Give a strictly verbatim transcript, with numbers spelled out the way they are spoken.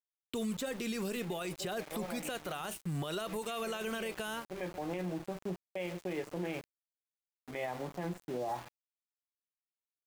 तुमच्या डिलिव्हरी बॉयच्या चुकीचा त्रास मला भोगावा लागणार आहे का? Me pone mucho suspenso y eso me me da mucha ansiedad.